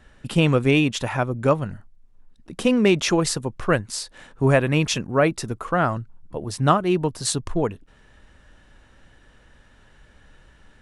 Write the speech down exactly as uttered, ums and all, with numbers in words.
He came of age to have a governor. The king made choice of a prince who had an ancient right to the crown but was not able to support it.